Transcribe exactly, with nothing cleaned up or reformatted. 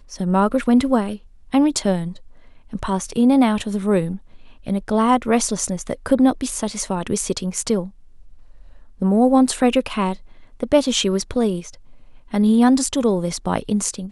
So Margaret went away and returned, and passed in and out of the room in a glad restlessness that could not be satisfied with sitting still. The more wants Frederick had, the better she was pleased, and he understood all this by instinct.